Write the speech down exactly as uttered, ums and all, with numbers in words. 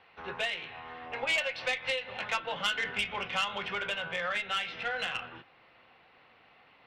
debate. And we had expected a couple hundred people to come, which would have been a very nice turnout.